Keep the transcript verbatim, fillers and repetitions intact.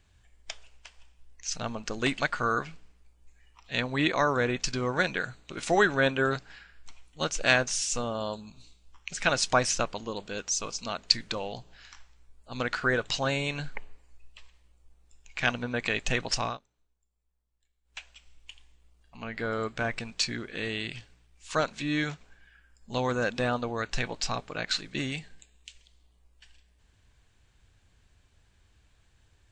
So I'm going to delete my curve, and we are ready to do a render. But before we render, let's add some, let's kind of spice it up a little bit so it's not too dull. I'm going to create a plane, kind of mimic a tabletop. I'm going to go back into a front view, lower that down to where a tabletop would actually be.